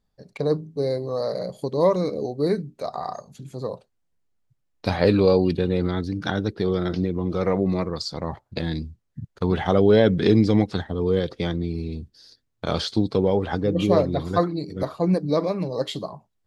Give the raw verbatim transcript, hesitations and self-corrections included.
كلاب آه، خضار وبيض ع- في الفطار. ده حلو أوي ده، دايما عايزين عايزك تبقى نبقى نجربه مرة الصراحة يعني. طب والحلويات ايه نظامك في الحلويات يعني؟ أشطوطة بقى والحاجات يا دي باشا ولا مالك دخلني مالك؟ دخلني بلبن ومالكش دعوة.